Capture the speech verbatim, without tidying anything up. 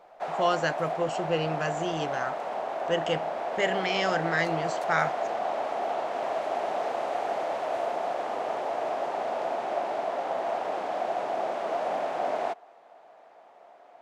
cosa proprio super invasiva, perché per me ormai il mio spazio.